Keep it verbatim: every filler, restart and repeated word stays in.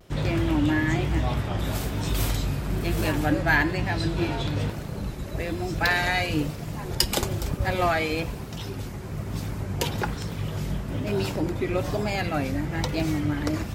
แกงหน่อไม้ค่ะแกงแบบหวานๆเลยค่ะวันนี้เติมลงไปอร่อยไม่มีผงชูรสก็ไม่อร่อยนะคะแกงหน่อไม้